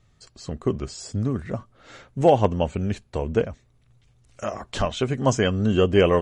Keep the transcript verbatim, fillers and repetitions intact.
som kunde snurra. Vad hade man för nytta av det? Ja, kanske fick man se nya delar av